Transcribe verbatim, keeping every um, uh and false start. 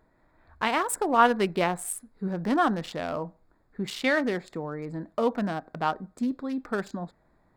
I ask a lot of the guests who have been on the show, who share their stories and open up about deeply personal